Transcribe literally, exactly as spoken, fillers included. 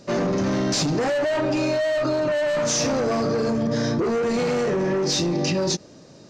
지나간 기억으로 추억은 우리를 지켜줘.